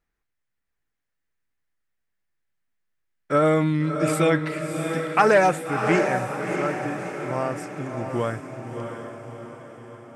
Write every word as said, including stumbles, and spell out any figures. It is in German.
Ähm, ich sag, die allererste W M, sag ich, war es in Uruguay.